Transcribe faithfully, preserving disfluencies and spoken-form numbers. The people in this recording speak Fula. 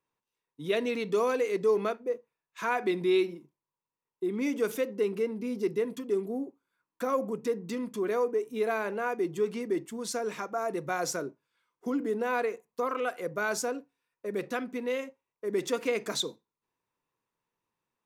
yaniri doole e dow maɓɓe haa ɓe ndeeƴi. E miijo fedde ngendiije dentuɗe ngu kawgu teddintu rewɓe iranaaɓe jogiiɓe cuusal haɓaade baasal hulɓinaare torla e baasal e ɓe tampine e ɓe cokee kaso.